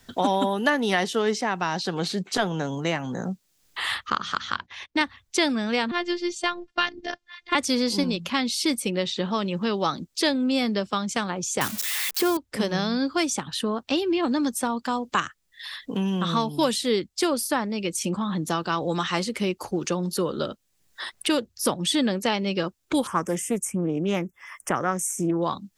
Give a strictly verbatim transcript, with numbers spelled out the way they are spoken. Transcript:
哦，那你来说一下吧，什么是正能量呢？好好好，那正能量它就是相反的，它其实是你看事情的时候、嗯、你会往正面的方向来想，就可能会想说诶、嗯、没有那么糟糕吧，嗯，然后或是就算那个情况很糟糕，我们还是可以苦中作乐，就总是能在那个不好的事情里面找到希望。